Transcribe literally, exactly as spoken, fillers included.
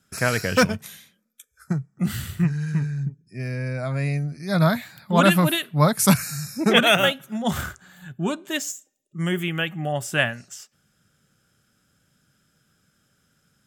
Kind of casually. Yeah, I mean, you know, whatever would it, would it, works. Would it make more? Would this movie make more sense